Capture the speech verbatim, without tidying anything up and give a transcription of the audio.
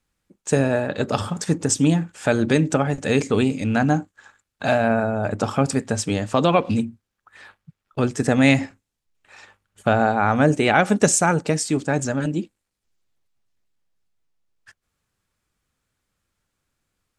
ت- اتأخرت في التسميع، فالبنت راحت قالت له ايه ان انا آه اتأخرت في التسميع فضربني. قلت تمام. فعملت ايه؟ عارف انت الساعة الكاسيو بتاعت زمان دي؟